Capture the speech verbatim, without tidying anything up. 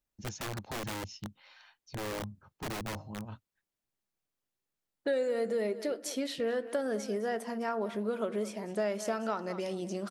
这三个碰在一起，就不得不红了。对对对，就其实邓紫棋在参加《我是歌手》之前，在香港那边已经